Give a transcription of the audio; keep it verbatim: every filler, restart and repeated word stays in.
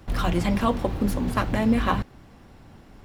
ขอดิฉันเข้าพบคุณสมศักดิ์ได้ไหมคะ